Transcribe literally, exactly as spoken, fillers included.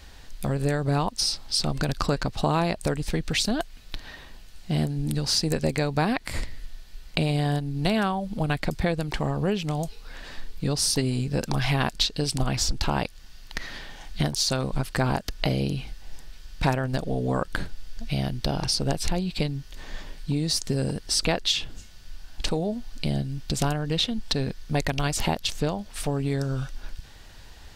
or thereabouts. So I'm going to click apply at thirty-three percent, and you'll see that they go back. And now when I compare them to our original, you'll see that my hatch is nice and tight. And so I've got a pattern that will work. And uh, so that's how you can use the sketch tool in Designer Edition to make a nice hatch fill for your